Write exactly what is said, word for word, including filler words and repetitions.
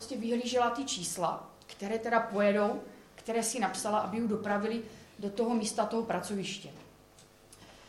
prostě vyhlížela ty čísla, které teda pojedou, které si napsala, aby ji dopravili do toho místa, toho pracoviště.